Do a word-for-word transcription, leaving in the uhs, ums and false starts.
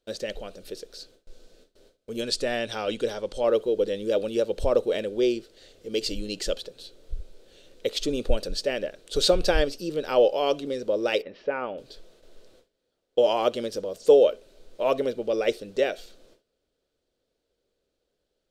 understand quantum physics. When you understand how you could have a particle, but then you have when you have a particle and a wave, it makes a unique substance. Extremely important to understand that. So sometimes even our arguments about light and sound, or arguments about thought, arguments about life and death,